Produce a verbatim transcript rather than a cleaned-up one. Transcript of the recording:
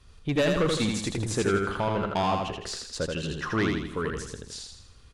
He then proceeds to consider common objects, such as a tree, for instance.